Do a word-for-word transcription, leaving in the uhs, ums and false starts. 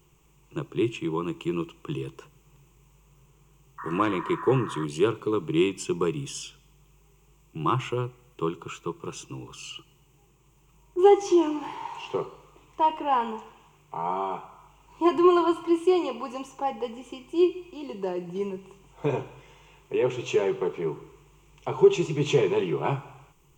На плечи его накинут плед. В маленькой комнате у зеркала бреется Борис. Маша только что проснулась. Зачем? Что? Так рано. А. Я думала, в воскресенье будем спать до десяти или до одиннадцати. Я уже чаю попил. А хочешь, я тебе чай налью, а?